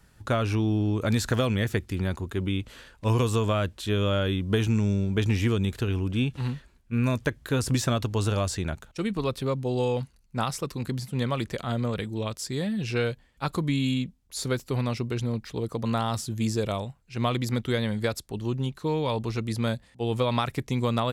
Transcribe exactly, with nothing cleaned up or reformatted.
Ukážu a dneska veľmi efektívne ako keby ohrozovať aj bežnú, bežný život niektorých ľudí, mm-hmm. no tak by sa na to pozeral asi inak. Čo by podľa teba bolo následkom, keby sme tu nemali tie á em el regulácie, že ako by svet toho nášho bežného človeka alebo nás vyzeral? Že mali by sme tu, ja neviem, viac podvodníkov, alebo že by sme, bolo veľa marketingu a